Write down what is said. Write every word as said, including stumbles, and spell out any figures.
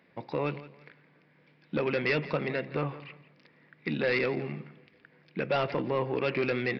وقال: لو لم يبق من الدهر إلا يوم لبعث الله رجلا من